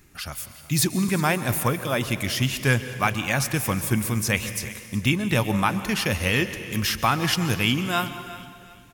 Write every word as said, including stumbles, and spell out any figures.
schaffen. Diese ungemein erfolgreiche Geschichte war die erste von fünfundsechzig, in denen der romantische Held im spanischen Reina